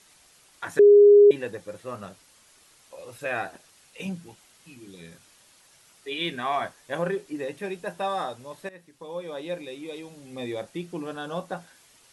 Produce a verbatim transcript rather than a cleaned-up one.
hacer miles de personas. O sea, es imposible. Sí, no, es horrible. Y de hecho ahorita estaba, no sé si fue hoy o ayer, leí ahí un medio artículo, una nota,